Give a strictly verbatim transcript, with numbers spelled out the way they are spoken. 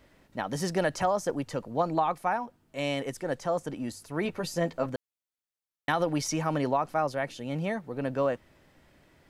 Now this is going to tell us that we took one log file, and it's going to tell us that it used three percent of the. Now that we see how many log files are actually in here, we're going to go ahead